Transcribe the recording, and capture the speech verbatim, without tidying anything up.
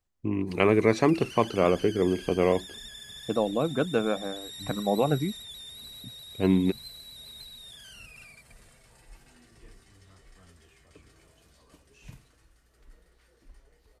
مم. انا رسمت في فترة على فكرة من الفترات. ايه ده والله بجد، آه، كان الموضوع لذيذ. كان